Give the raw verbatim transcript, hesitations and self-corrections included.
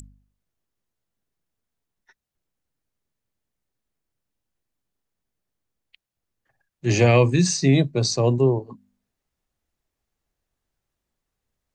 Já ouvi sim, o pessoal do.